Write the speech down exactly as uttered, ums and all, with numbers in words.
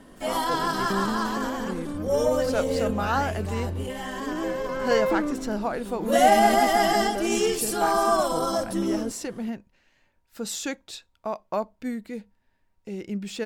Så, så meget af det havde jeg faktisk taget højde for, uden at jeg havde simpelthen forsøgt at opbygge øh, en budget